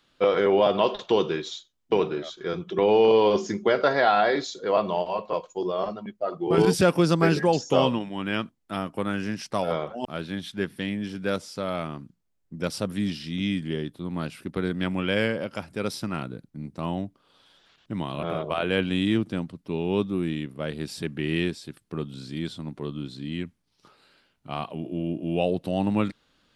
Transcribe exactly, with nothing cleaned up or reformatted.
Eu, eu anoto todas, todas. Entrou cinquenta reais, eu anoto, a fulana me Mas pagou, isso é a coisa mais fez do edição. autônomo, né? Ah, quando a gente está É. autônomo, a gente depende dessa, dessa vigília e tudo mais. Porque, por exemplo, minha mulher é carteira assinada. Então, irmão, ela É. trabalha ali o tempo todo e vai receber se produzir, se não produzir. Ah, o, o, o autônomo ele